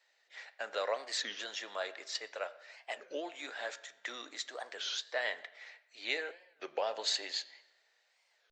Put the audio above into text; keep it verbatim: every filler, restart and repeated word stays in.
and the wrong decisions you made, et cetera. And all you have to do is to understand. Here, the Bible says,